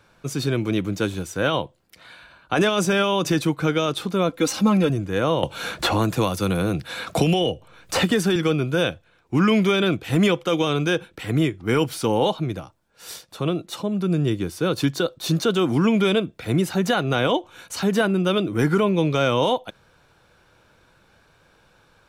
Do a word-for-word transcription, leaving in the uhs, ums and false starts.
쓰시는 분이 문자 주셨어요. 안녕하세요. 제 조카가 초등학교 삼 학년인데요. 저한테 와서는 고모, 책에서 읽었는데 울릉도에는 뱀이 없다고 하는데 뱀이 왜 없어? 합니다. 저는 처음 듣는 얘기였어요. 진짜 진짜 저 울릉도에는 뱀이 살지 않나요? 살지 않는다면 왜 그런 건가요?